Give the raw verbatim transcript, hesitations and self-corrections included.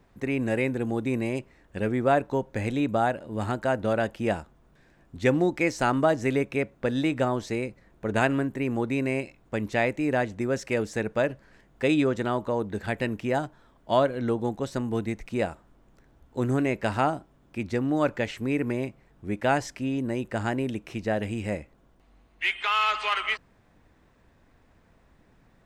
प्रधानमंत्री नरेंद्र मोदी ने रविवार को पहली बार वहां का दौरा किया। जम्मू के सांबा ज़िले के पल्ली गांव से प्रधानमंत्री मोदी ने पंचायती राज दिवस के अवसर पर कई योजनाओं का उद्घाटन किया और लोगों को संबोधित किया। उन्होंने कहा कि जम्मू और कश्मीर में विकास की नई कहानी लिखी जा रही है। विकास और